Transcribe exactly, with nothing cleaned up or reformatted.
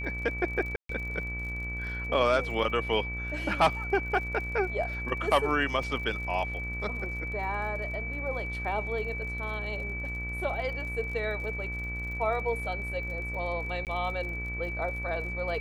Oh, that's wonderful. Yeah. Recovery is, must have been awful. Oh, it was bad. And we were like traveling at the time. So I had to sit there with like horrible sun sickness while my mom and like our friends were like